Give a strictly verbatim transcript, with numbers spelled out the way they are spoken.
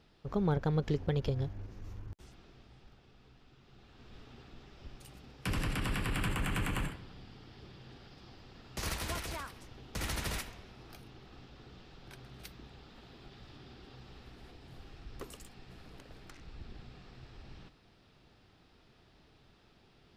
இருக்கும், மறக்காமல் கிளிக் பண்ணிக்கோங்க.